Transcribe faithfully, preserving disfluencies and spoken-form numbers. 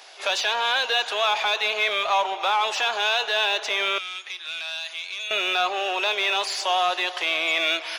فشهادة أحدهم أربع شهادات بالله إنه لمن الصادقين